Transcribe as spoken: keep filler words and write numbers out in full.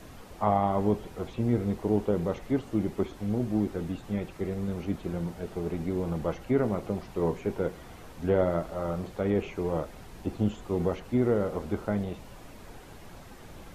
А вот всемирный Курултай-Башкир, судя по всему, будет объяснять коренным жителям этого региона башкирам о том, что вообще-то для настоящего этнического башкира вдыхание